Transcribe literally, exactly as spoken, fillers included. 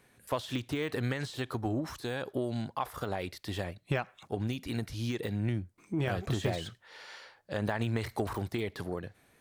faciliteert een menselijke behoefte om afgeleid te zijn. Ja. Om niet in het hier en nu ja, uh, te precies. zijn. En daar niet mee geconfronteerd te worden.